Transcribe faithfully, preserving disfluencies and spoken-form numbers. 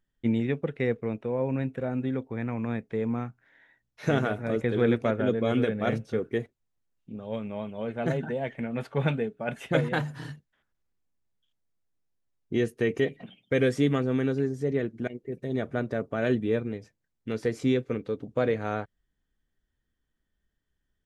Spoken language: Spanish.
inicio porque de pronto va uno entrando y lo cogen a uno de tema, entonces ya ¿A sabe que usted le suele gusta que lo pasar en cojan esos de parche o eventos. qué? No, no, no, esa es la idea, que no nos cojan de parche allá. Y este que, pero sí, más o menos ese sería el plan que tenía plantear para el viernes. No sé si de pronto tu pareja